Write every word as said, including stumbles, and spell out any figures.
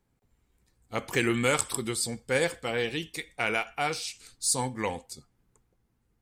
Après le meurtre de son père par Eric à la hache sanglante.